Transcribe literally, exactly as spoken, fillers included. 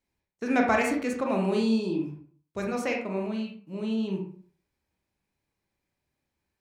Entonces, me parece que es como muy, pues no sé, como muy muy